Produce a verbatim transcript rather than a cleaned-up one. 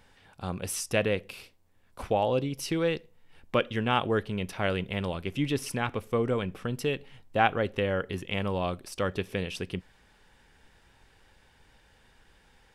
um, aesthetic quality to it, but you're not working entirely in analog. If you just snap a photo and print it, that right there is analog start to finish. Like